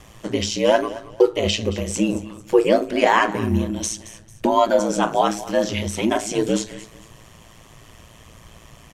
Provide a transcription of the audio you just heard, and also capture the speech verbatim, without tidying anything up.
Neste ano, o teste do pezinho foi ampliado em Minas. Todas as amostras de recém-nascidos